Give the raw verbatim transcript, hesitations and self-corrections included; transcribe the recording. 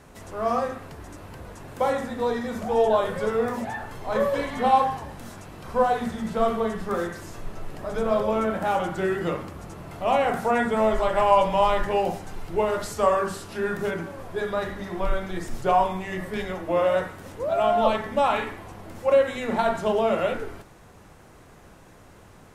Right? Basically, this is all I do. I think up crazy juggling tricks, and then I learn how to do them. And I have friends that are always like, oh, Michael, work's so stupid, they're making me learn this dumb new thing at work. And I'm like, mate, whatever you had to learn,